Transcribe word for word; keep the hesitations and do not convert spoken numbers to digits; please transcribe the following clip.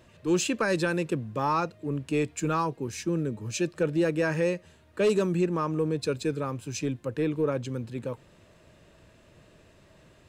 दोषी पाए जाने के बाद उनके चुनाव को शून्य घोषित कर दिया गया है। कई गंभीर मामलों में चर्चित रामसुशील पटेल को राज्य मंत्री का